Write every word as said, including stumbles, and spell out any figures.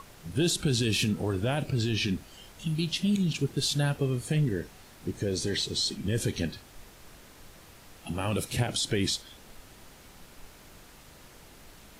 this position or that position can be changed with the snap of a finger, because there's a significant amount of cap space